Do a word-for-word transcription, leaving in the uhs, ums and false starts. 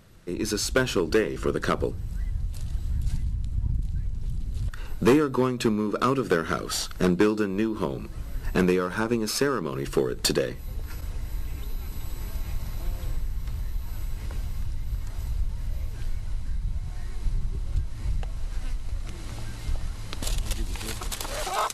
is a special day for the couple. They are going to move out of their house and build a new home, and they are having a ceremony for it today.